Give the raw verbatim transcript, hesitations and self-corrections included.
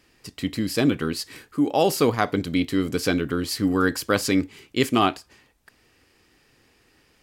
to two senators, who also happened to be two of the senators who were expressing, if not